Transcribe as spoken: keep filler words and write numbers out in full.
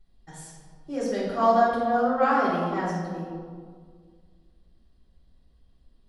He has been called up to notoriety, hasn't he?